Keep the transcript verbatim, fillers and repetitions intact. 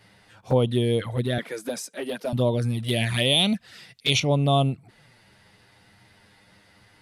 hogy, hogy elkezdesz egyáltalán dolgozni egy ilyen helyen, és onnan